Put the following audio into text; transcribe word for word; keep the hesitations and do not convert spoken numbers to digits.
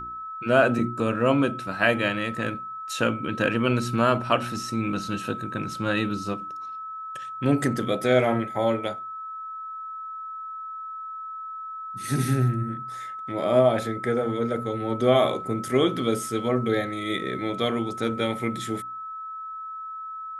لا دي اتكرمت في حاجة يعني، هي كانت شاب تقريبا اسمها بحرف السين، بس مش فاكر كان اسمها ايه بالظبط. ممكن تبقى طايرة عن الحوار ده. ما اه عشان كده بقول لك هو موضوع كنترولد، بس برضه يعني موضوع الروبوتات ده المفروض يشوف.